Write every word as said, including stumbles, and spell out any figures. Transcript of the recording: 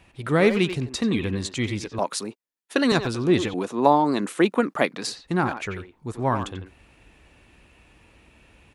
He gravely continued in his duties at Loxley, filling up his leisure with long and frequent practice in archery with Warrenton.